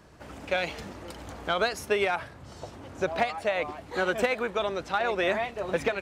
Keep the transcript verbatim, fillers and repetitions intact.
Okay, now that's the uh, the pat tag. Now the tag we've got on the tail there is going to